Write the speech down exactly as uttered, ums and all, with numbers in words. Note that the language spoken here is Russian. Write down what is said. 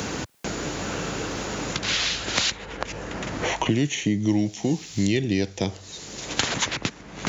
включи группу нилетто